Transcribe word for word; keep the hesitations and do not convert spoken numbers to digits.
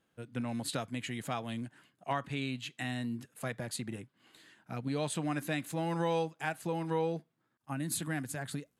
the normal stuff. Make sure you're following our page and Fight Back C B D. Uh, we also want to thank Flow and Roll, at Flow and Roll on Instagram. It's actually